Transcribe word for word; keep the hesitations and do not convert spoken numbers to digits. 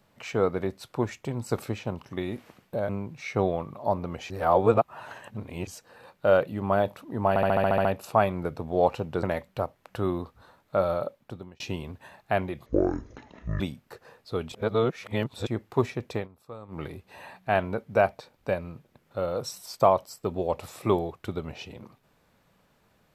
Make sure that it's pushed in sufficiently and shown on the machine. Is uh, you might you might, might find that the water doesn't connect up to uh, to the machine and it leak. So you push it in firmly, and that then uh, starts the water flow to the machine.